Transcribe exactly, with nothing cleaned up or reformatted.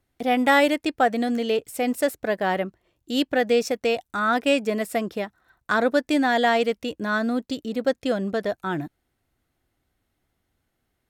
രണ്ടായിരത്തിപതിനൊന്നിലെ census പ്രകാരം ഈ പ്രദേശത്തെ ആകെ ജനസംഖ്യ അറുപത്തിനാലായിരത്തിനാനൂറ്റിയിരുപത്തിയൊൻപത് ആണ്.